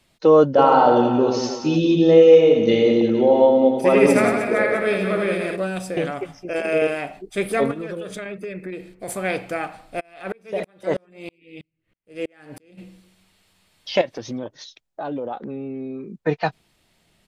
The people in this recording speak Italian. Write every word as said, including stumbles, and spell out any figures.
dallo stile dell'uomo Sì, qualunque. esatto, dai, va bene, va bene, buonasera. Perché si vede, Eh, ho cerchiamo di venuto accorciare i tempi, ho fretta. Eh, avete dei pantaloni eleganti? certo, signore. Allora, mh, per